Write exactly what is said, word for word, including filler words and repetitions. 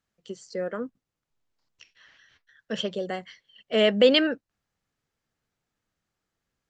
istiyorum. O şekilde. Ee, benim